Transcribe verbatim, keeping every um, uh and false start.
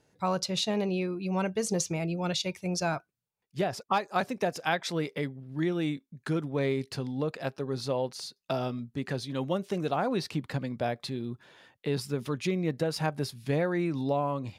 politician and you you want a businessman, you want to shake things up. Yes, I, I think that's actually a really good way to look at the results um, because, you know, one thing that I always keep coming back to is that Virginia does have this very long